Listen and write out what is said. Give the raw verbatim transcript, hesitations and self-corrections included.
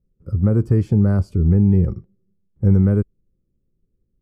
of Meditation Master Min Neum and the Meditation